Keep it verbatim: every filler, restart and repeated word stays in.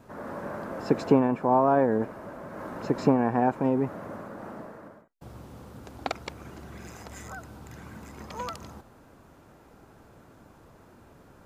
sixteen inch walleye, or sixteen and a half maybe.